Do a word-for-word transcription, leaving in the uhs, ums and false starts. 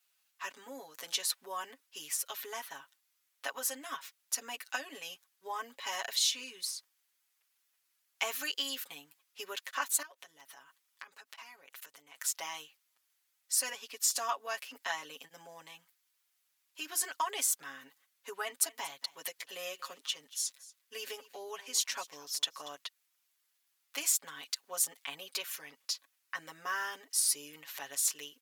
had more than just one piece of leather that was enough to make only one pair of shoes. Every evening he would cut out the leather and prepare it for the next day, so that he could start working early in the morning. He was an honest man who went to bed with a clear conscience, leaving all his troubles to God. This night wasn't any different, and the man soon fell asleep.